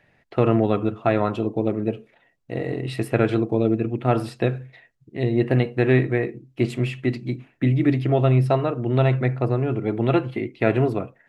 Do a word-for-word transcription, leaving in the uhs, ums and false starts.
Tarım olabilir, hayvancılık olabilir, e, işte seracılık olabilir. Bu tarz işte e, yetenekleri ve geçmiş bir bilgi birikimi olan insanlar bundan ekmek kazanıyordur ve bunlara da ihtiyacımız var.